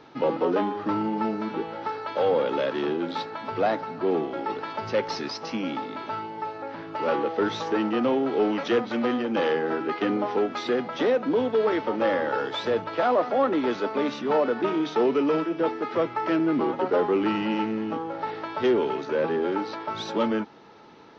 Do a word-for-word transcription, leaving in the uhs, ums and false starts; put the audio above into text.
bubbling crude, oil that is, black gold, Texas tea. Well, the first thing you know, old Jed's a millionaire. The kinfolk said, Jed, move away from there. Said, California is the place you ought to be. So they loaded up the truck and they moved to Beverly Hills, that is, swimming.